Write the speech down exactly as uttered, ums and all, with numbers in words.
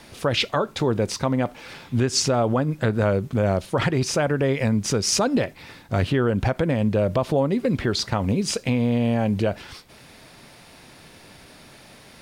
Fresh Art Tour that's coming up this uh, when uh, the, the Friday, Saturday, and uh, Sunday uh, here in Pepin and uh, Buffalo and even Pierce counties. And uh,